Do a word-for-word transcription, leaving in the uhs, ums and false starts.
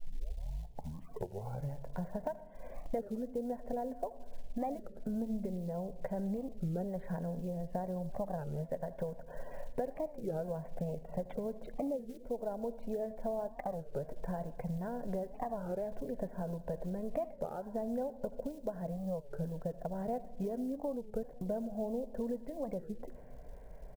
ሐዋርያት አሳሳት ለትውልድ የሚያስተላልፈው መልእክት ምንድነው ከሚል መነሻ ነው የዛሬውን ፕሮግራም ያዘጋጀሁት። በርከት ያሉ አስተያየት ሰጪዎች እነዚህ ፕሮግራሞች የተዋቀሩበት ታሪክና ገጸ ባህሪያቱ የተሳሉበት መንገድ በአብዛኛው እኩይ ባህሪን የወከሉ ገጸ ባህሪያት የሚጎሉበት በመሆኑ ትውልድን ወደፊት